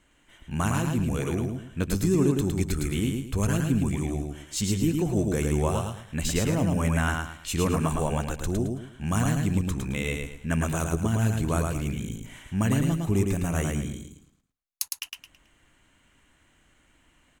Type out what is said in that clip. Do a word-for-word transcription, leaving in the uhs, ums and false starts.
maragi mweru na tuthithore tungi twiri twaragi mwiru cigithie kuhungairwa na ciarora mwena cirona mahua matatu maragi mutune na mathangu maragi wa girini maria makurite na raini.